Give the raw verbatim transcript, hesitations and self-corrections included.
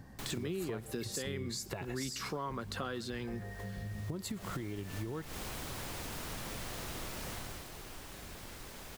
to me of the same re-traumatizing. Once you've created your